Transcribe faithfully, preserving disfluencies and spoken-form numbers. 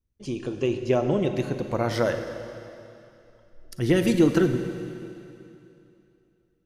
И когда их дианонят, их это поражает. Я видел тред...